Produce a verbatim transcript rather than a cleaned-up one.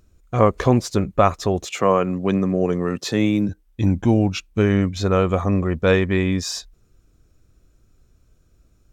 Our constant battle to try and win the morning routine, engorged boobs and over-hungry babies,